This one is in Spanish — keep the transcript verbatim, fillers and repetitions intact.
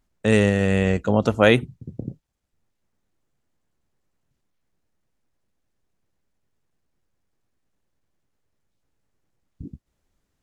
Eh, ¿cómo te fue ahí?